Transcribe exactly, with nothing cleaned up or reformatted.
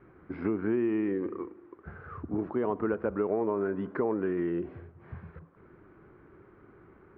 Je vais ouvrir un peu la table ronde en indiquant les,